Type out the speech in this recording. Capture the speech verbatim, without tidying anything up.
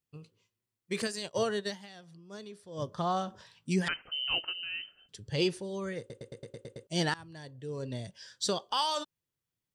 Because in order to have money for a car, you have to pay for it, and I'm not doing that. So all